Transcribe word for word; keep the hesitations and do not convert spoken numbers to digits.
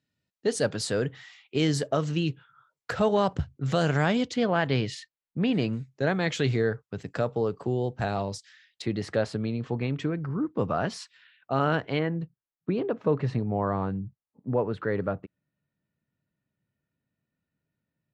This episode is of the co-op variety ladies, meaning that I'm actually here with a couple of cool pals to discuss a meaningful game to a group of us. Uh, and we end up focusing more on what was great about the